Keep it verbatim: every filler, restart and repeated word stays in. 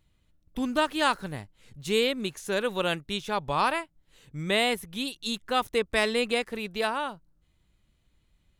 तुं'दा केह् आखना ऐ जे एह् मिक्सर वारंटी शा बाह्‌र ऐ? में इसगी इक हफ्ते पैह्‌लें गै खरीदेआ हा!